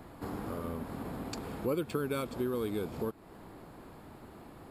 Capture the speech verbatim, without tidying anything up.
Uh, weather turned out to be really good.